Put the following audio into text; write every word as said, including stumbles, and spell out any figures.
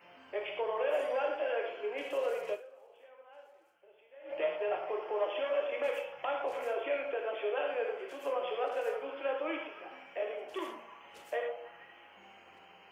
ex coronel ayudante del exministro del Interior José Abraham, presidente de las corporaciones I M E X, Banco Financiero Internacional y del Instituto Nacional de la Industria Turística, el INTUR.